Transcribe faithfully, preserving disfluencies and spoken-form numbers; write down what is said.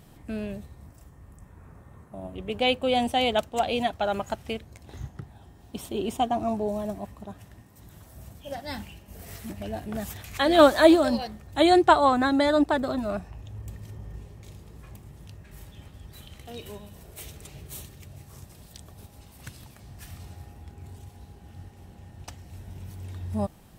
Hmm. Oh, ibigay ko yan sa'yo, lapuain na para makatir. Isa-isa lang ang bunga ng okra. Wala na. Wala na. Ano yun? Ayun. Ayun pa oh, na meron pa doon oh. Ay oh.